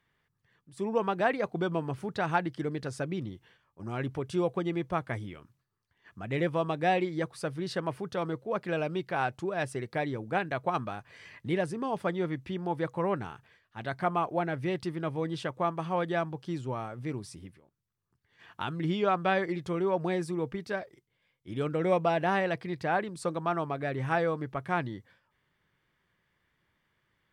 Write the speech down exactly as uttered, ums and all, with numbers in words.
Msururu wa magari ya kubeba mafuta hadi kilomita sabini unaripotiwa kwenye mipaka hiyo. Madereva wa magari ya kusafirisha mafuta wamekuwa wakilalamika hatua ya serikali ya Uganda kwamba ni lazima wafanyiwe vipimo vya corona hata kama wana vyeti vinavyoonyesha kwamba hawajaambukizwa virusi hivyo. Amri hiyo ambayo ilitolewa mwezi uliopita iliondolewa baadaye, lakini tayari msongamano wa magari hayo mipakani